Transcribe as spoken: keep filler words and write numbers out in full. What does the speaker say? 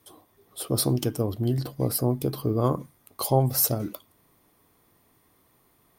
soixante-quatorze mille trois cent quatre-vingts Cranves-Sales